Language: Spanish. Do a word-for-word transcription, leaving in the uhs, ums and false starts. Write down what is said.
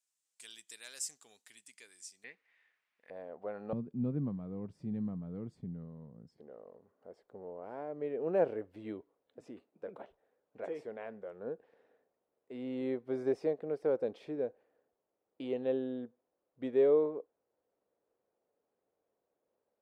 que literal hacen como crítica de cine. Eh, bueno, no, no de mamador, cine mamador, sino, sino así como, ah, mire, una review, así, tal cual, reaccionando, sí. ¿no? Y pues decían que no estaba tan chida. Y en el video